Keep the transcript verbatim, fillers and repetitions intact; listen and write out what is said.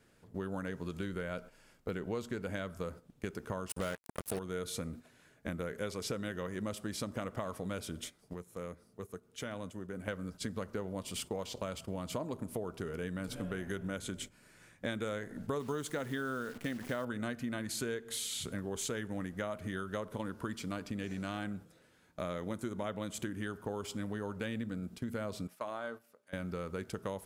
We weren't able to do that, but it was good to have the get the cars back for this. And and uh, as I said a minute ago, it must be some kind of powerful message with uh, with the challenge we've been having. It seems like the devil wants to squash the last one. So I'm looking forward to it. Amen. It's going to be a good message. And uh, Brother Bruce got here, came to Calvary in nineteen ninety-six, and was saved when he got here. God called him to preach in nineteen eighty-nine. Uh, went through the Bible Institute here, of course, and then we ordained him in two thousand five, and uh, they took off